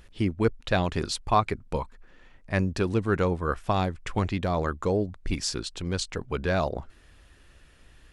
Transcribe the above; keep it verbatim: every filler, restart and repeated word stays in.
He whipped out his pocketbook and delivered over five twenty-dollar gold pieces to Mister Waddell.